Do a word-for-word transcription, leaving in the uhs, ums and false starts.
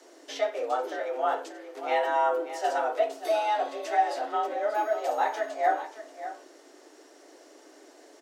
Shippy one thirty-one, and um, it says, I'm a big fan of Do Try This at Home. Do you remember the electric air?